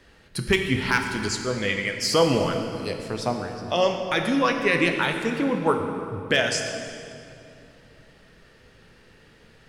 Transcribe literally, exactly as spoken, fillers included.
To pick, you have to discriminate against someone. Yeah, for some reason. Um, I do like the idea. I think it would work best